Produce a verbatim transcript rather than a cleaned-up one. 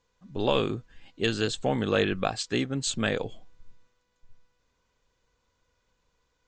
below is as formulated by Stephen Smale.